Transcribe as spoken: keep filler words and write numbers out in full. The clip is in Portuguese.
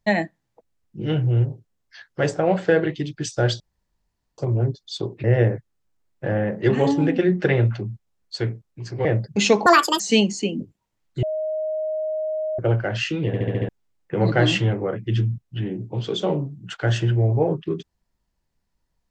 É. Uhum. Mas tá uma febre aqui de pistache, tá muito. Sou- É, é, eu gosto muito Ah, daquele Trento. Você, você conhece? o chocolate, né? Sim, sim. Aquela caixinha. é, Tem uma Uhum. caixinha agora aqui de, de como se fosse uma de caixinha de bombom, tudo.